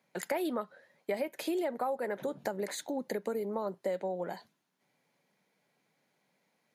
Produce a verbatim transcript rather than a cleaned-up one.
käima ja hetk hiljem kaugeneb tuttav läks skuutripõrin maantee poole.